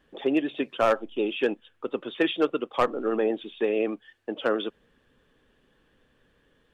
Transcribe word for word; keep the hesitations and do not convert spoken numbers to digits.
Continue to seek clarification, but the position of the department remains the same in terms of